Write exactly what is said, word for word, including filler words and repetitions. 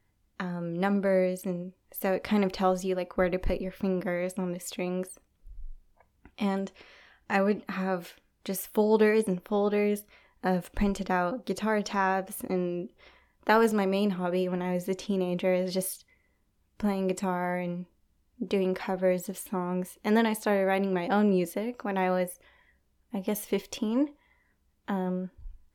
um, numbers, and so it kind of tells you like where to put your fingers on the strings. And I would have just folders and folders of printed out guitar tabs, and that was my main hobby when I was a teenager, is just playing guitar and doing covers of songs. And then I started writing my own music when I was, I guess, fifteen. Um,